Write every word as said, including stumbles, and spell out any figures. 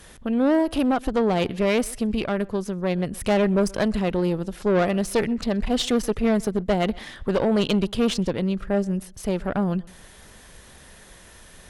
When Marilla came up for the light, various skimpy articles of raiment scattered most untidily over the floor, and a certain tempestuous appearance of the bed were the only indications of any presence save her own.